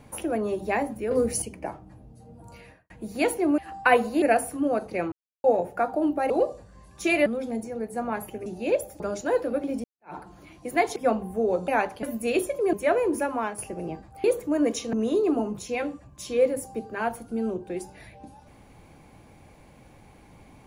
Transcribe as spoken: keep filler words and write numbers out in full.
я сделаю всегда. Если мы АЕ рассмотрим, то в каком порядке через нужно делать замасливание есть, должно это выглядеть так. И значит, пьем воду в порядке. десять минут делаем замасливание. Есть мы начинаем минимум, чем через пятнадцать минут. То есть